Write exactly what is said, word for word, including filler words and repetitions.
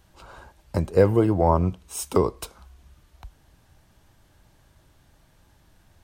And every one stood.